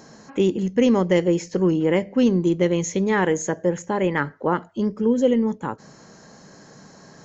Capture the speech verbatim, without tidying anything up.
Il primo deve istruire, quindi deve insegnare il saper stare in acqua, incluse le nuotate.